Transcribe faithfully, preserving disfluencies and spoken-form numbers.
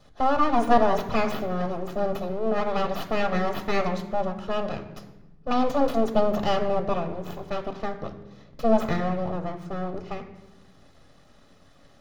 Thought I was little as passing on in Lincoln, nor did I describe my father's brutal conduct. My intentions being to add more bitterness, if I could help it, to his already overflowing cup.